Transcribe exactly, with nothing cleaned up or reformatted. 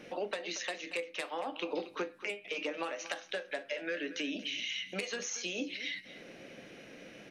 Le groupe industriel du C A C quarante, le groupe coté, également la start-up, la P M E, le T I, mais aussi